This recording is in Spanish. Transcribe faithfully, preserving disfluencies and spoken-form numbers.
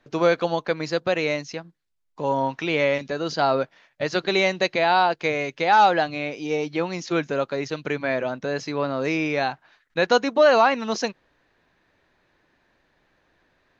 tuve como que mis experiencias con clientes, tú sabes, esos clientes que, ha- que, que hablan eh, y, y es un insulto lo que dicen primero, antes de decir buenos días, de todo tipo de vainas, no sé.